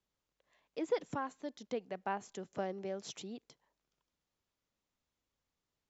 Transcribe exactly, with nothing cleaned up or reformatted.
Is it faster to take the bus to Fernvale Street?